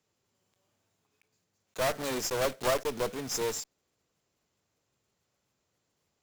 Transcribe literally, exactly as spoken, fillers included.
как нарисовать платье для принцесс